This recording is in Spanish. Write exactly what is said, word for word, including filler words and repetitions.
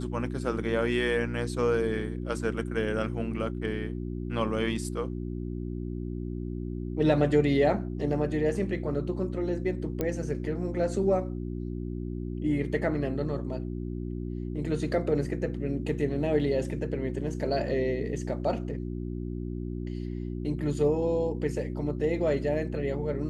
Se supone que saldría bien eso de hacerle creer al jungla que no lo he visto. En la mayoría, en la mayoría siempre y cuando tú controles bien, tú puedes hacer que el jungla suba y irte caminando normal. Incluso hay campeones que, te, que tienen habilidades que te permiten escala, eh, escaparte. Incluso, pues, como te digo, ahí ya entraría a jugar un,